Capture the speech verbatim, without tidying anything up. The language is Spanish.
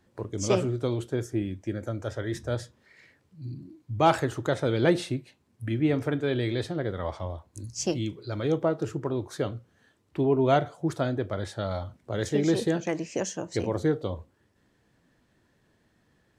porque me sí. lo ha solicitado usted y tiene tantas aristas. Bach, en su casa de Leipzig, vivía enfrente de la iglesia en la que trabajaba. Sí. Y la mayor parte de su producción tuvo lugar justamente para esa, para esa sí, iglesia. Sí, religioso. Que, sí. por cierto,